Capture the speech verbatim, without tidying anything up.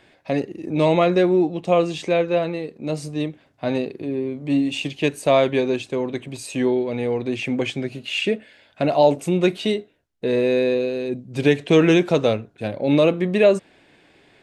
Hani normalde bu bu tarz işlerde hani nasıl diyeyim, hani e, bir şirket sahibi ya da işte oradaki bir C E O, hani orada işin başındaki kişi hani altındaki e, direktörleri kadar, yani onlara bir biraz